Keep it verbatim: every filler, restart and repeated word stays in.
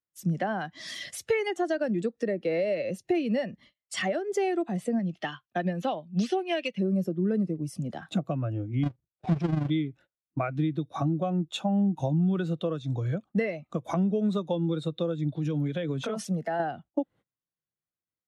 습니다. 스페인을 찾아간 유족들에게 스페인은 자연재해로 발생한 일이다 라면서 무성의하게 대응해서 논란이 되고 있습니다. 잠깐만요. 이 구조물이 마드리드 관광청 건물에서 떨어진 거예요? 네. 그러니까 관공서 건물에서 떨어진 구조물이라 이거죠? 그렇습니다. 어?